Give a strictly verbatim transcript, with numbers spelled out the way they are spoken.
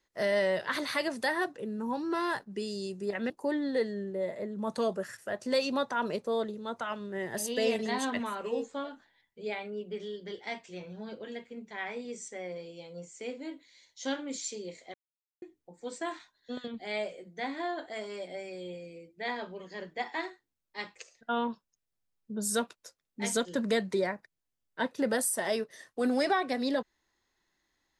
آه، احلى حاجه في دهب ان هما بي بيعملوا كل ال- المطابخ، فتلاقي مطعم ايطالي، مطعم هي اسباني، مش دهب عارف ايه. معروفة يعني بال... بالأكل. يعني هو يقول لك أنت عايز آه، يعني تسافر شرم الشيخ وفسح، امم. آه، دهب آه، آه، دهب والغردقة أكل. اه، بالظبط بالظبط أكل. بجد يعني. اكل بس، ايوه. ونويبع جميله